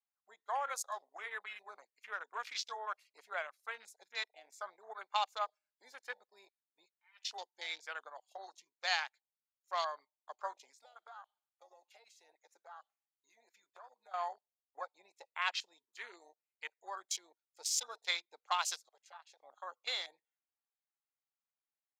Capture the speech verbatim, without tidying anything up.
regardless of where you're meeting women. If you're at a grocery store, if you're at a friend's event and some new woman pops up, these are typically the actual things that are going to hold you back from approaching. It's not about the location. It's about you. If you don't know what you need to actually do in order to facilitate the process of attraction on her end,